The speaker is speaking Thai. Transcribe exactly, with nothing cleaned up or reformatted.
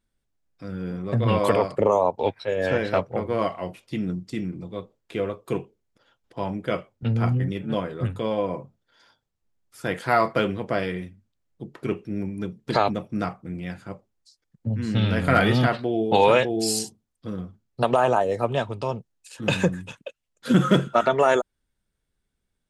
เออแล้วก็อือหือกรอบกรอบโอเคใช่ครับแล้วครับผมก็เอาจิ้มน้ำจิ้มแล้วก็เคี้ยวแล้วกรุบพร้อมกับอืผักอีกนิดหน่อยแล้วก็มใส่ข้าวเติมเข้าไปกรุบกรุบหนึบหนึบตึบครับหนับหนับอย่างเงี้ยครับอือืมในขณะที่มชาบูโอ้ยชาบูเออน้ำลายไหลเลยครับเนี่ยคุณต้น อืม ตัดน้ำลายไหล